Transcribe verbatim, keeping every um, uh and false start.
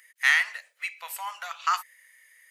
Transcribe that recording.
and we performed a half